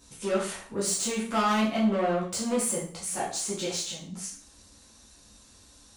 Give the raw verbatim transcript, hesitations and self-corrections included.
Thialf was too fine and loyal to listen to such suggestions.